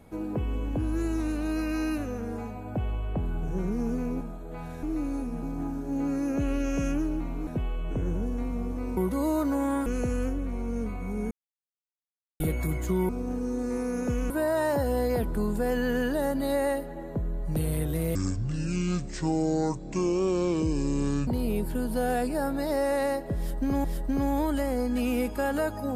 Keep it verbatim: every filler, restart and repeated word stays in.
ఎటు చూవే ఎటు వెళ్ళనే నేలే నీ చోటే నీ హృదయమే నువ్వులే నీ కలకు